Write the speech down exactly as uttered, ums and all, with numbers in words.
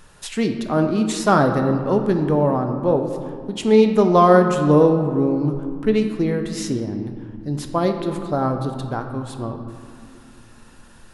street on each side and an open door on both, which made the large, low room pretty clear to see in, in spite of clouds of tobacco smoke.